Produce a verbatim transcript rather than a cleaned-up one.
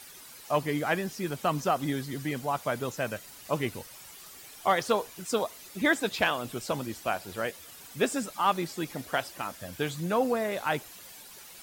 Okay, I didn't see the thumbs up. You, you're being blocked by Bill's head there. Okay, cool. All right, so so here's the challenge with some of these classes, right? This is obviously compressed content. There's no way I